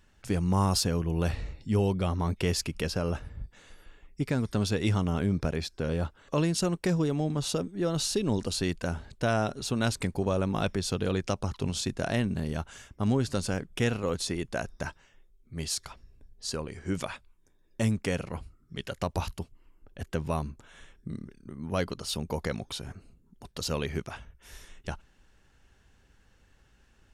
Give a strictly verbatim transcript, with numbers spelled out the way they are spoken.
vielä maaseudulle joogaamaan keskikesällä ikään kuin tämmöiseen ihanaan ympäristöön. Ja olin saanut kehuja muun muassa Joonas sinulta siitä. Tämä sun äsken kuvailema episodi oli tapahtunut sitä ennen ja mä muistan, sä kerroit siitä, että Miska, se oli hyvä. En kerro, mitä tapahtui, etten vaan vaikuta sun kokemukseen, mutta se oli hyvä.